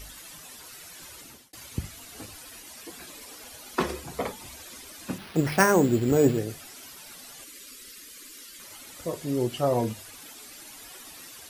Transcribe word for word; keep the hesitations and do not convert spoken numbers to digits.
And sound is amazing. Talk to your child.